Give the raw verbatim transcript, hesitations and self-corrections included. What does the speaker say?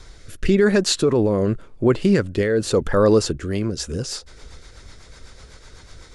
If Peter had stood alone, would he have dared so perilous a dream as this?